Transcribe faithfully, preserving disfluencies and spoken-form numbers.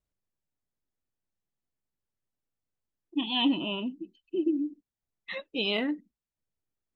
Mm-mm, mm-mm. Iya.